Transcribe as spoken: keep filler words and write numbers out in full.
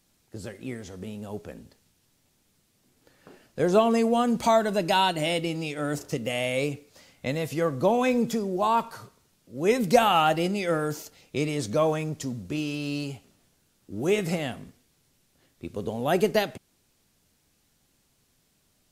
because their ears are being opened. There's only one part of the Godhead in the earth today, and if you're going to walk with God in the earth, it is going to be with him. People don't like it that